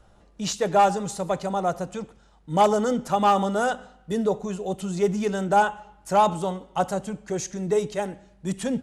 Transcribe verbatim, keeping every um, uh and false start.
İşte Gazi Mustafa Kemal Atatürk malının tamamını bin dokuz yüz otuz yedi yılında Trabzon Atatürk Köşkü'ndeyken bütün